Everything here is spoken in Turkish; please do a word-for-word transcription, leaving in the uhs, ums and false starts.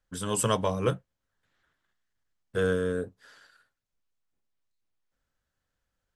Osuna bağlı. Ee,